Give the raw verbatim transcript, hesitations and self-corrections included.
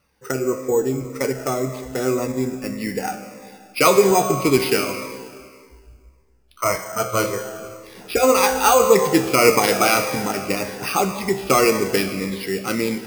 credit reporting, credit cards, fair lending, and U D A P. Sheldon, welcome to the show. Hi, my pleasure. Sheldon, I, I would like to get started by, by asking my guests, how did you get started in the banking industry? I mean,